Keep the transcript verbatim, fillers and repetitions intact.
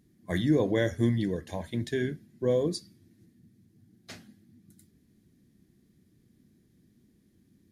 Are you aware whom you are talking to, Rose?